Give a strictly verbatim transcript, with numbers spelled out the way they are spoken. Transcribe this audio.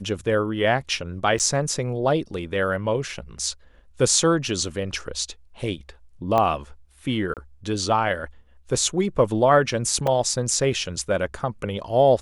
of their reaction by sensing lightly their emotions, the surges of interest, hate, love, fear, desire, the sweep of large and small sensations that accompany all